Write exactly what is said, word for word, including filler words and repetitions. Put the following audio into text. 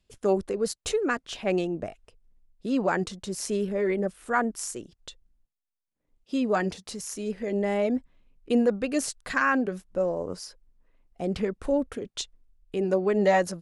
He thought there was too much hanging back. He wanted to see her in a front seat. He wanted to see her name in the biggest kind of bills, and her portrait in the windows of